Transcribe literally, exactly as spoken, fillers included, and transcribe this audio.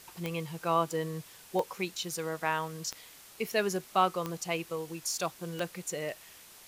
happening in her garden, what creatures are around. If there was a bug on the table, we'd stop and look at it.